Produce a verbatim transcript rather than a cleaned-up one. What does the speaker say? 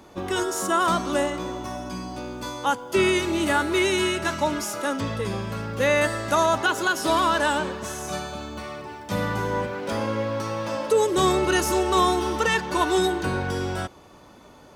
Incansable, a ti mi amiga constante de todas las horas. Tu nombre es un nombre común